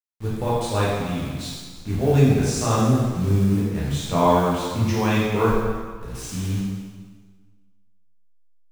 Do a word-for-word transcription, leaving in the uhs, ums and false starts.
with folks like these, beholding the sun, moon, and stars, enjoying earth and sea,